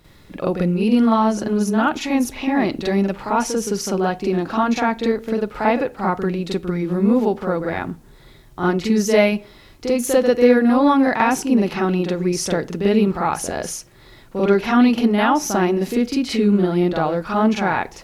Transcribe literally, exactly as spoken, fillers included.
open meeting laws and was not transparent during the process of selecting a contractor for the private property debris removal program. On Tuesday, Diggs said that they are no longer asking the county to restart the bidding process. Boulder County can now sign the fifty-two million dollars contract.